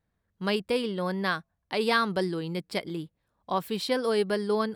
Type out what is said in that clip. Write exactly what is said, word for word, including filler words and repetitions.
ꯃꯩꯇꯩꯂꯣꯟꯅ ꯑꯌꯥꯝꯕ ꯂꯣꯏꯅ ꯆꯠꯂꯤ, ꯑꯣꯐꯤꯁ꯭ꯌꯦꯜ ꯑꯣꯏꯕ ꯂꯣꯟ